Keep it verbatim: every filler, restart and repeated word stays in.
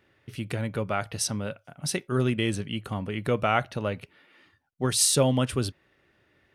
if you kind of go back to some of, I don't say early days of ecom, but you go back to like where so much was